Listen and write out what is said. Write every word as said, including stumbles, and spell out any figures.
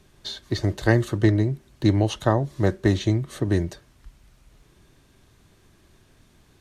is een treinverbinding die Moskou met Beijing verbindt.